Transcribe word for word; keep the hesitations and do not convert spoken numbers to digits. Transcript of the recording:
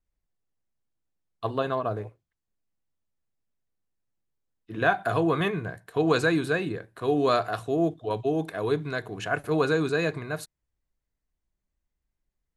الله ينور عليك. لا، هو منك، هو زيه زيك، هو اخوك وابوك او ابنك ومش عارف، هو زيه زيك من نفس.